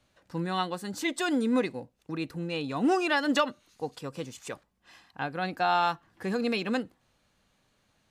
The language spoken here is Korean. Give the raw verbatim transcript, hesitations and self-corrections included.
분명한 것은 실존 인물이고 우리 동네의 영웅이라는 점 꼭 기억해 주십시오. 아, 그러니까 그 형님의 이름은